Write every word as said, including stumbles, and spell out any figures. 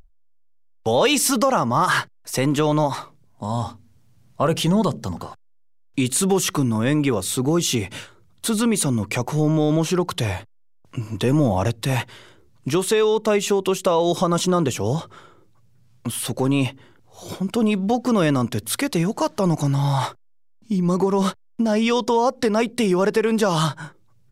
ボイスドラマ、戦場の。ああ、あれ昨日だったのか。五星くんの演技はすごいし、鼓さんの脚本も面白くて。でもあれって女性を対象としたお話なんでしょ？そこに本当に僕の絵なんてつけてよかったのかな。今頃内容と合ってないって言われてるんじゃ。